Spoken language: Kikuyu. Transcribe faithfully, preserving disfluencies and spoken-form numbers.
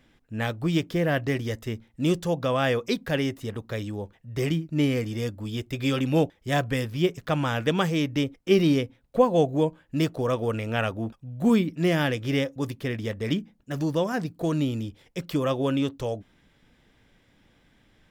na ngui ĩkĩra nderi atĩ nĩ ũtonga wayo ĩikarĩtie ndũkaiywo. Nderi nĩ yerire ngui ĩtige ũrimũ yambe thiĩ ĩkamathe mahĩndĩ ĩrĩe, kwaga ũguo nĩ kũragwo nĩ ng'aragu. Ngui nĩ yaregire gũthikĩrĩria nderi na thutha wa thikũ nini ĩkĩũragwo nĩ ũtonga.